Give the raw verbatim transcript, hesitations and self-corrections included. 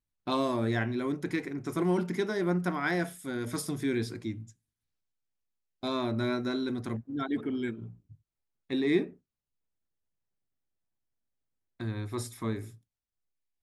اه يعني لو انت كده، انت طالما قلت كده يبقى انت معايا في فاست اند فيوريوس اكيد. اه ده ده اللي متربيين عليه كلنا. الايه؟ آه فاست فايف.